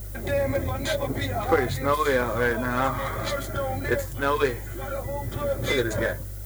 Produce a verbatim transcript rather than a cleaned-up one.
Pretty snowy out right now. It's snowy. Look at this guy.